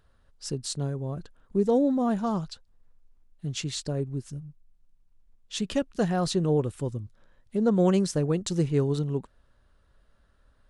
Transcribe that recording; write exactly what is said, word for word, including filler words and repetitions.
said Snow White, "with all my heart." And she stayed with them. She kept the house in order for them. In the mornings they went to the hills and looked